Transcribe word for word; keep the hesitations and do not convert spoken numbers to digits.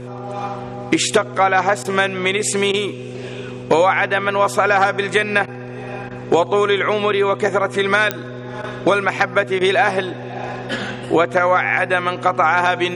اشتق لها اسما من اسمه ووعد من وصلها بالجنة وطول العمر وكثرة المال والمحبة في الأهل، وتوعد من قطعها بالنار.